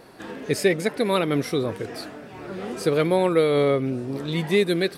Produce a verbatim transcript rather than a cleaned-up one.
Et c'est exactement la même chose en fait. C'est vraiment le, l'idée de mettre